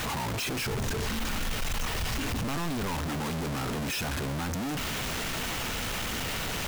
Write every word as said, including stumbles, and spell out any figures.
چه شد؟ برای راهنمایی مردم شهر مدین